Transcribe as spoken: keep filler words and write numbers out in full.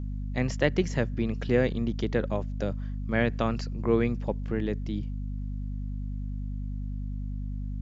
and statistics have been a clear indicator of the marathon's growing popularity.